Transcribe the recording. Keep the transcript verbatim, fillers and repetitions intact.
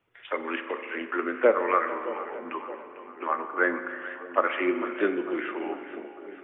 estamos dispostos a implementar ao largo do, do, do ano que ven para seguir mantendo pois, o,